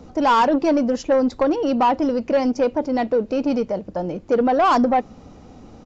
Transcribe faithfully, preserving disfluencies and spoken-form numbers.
భక్తుల ఆరోగ్యాన్ని దృష్టిలో ఉంచుకొని ఈ బాటిల్ విక్రయం చేపట్టినట్టు టీటీడీ తెలుపుతోంది. తిరుమలలో అందుబాటు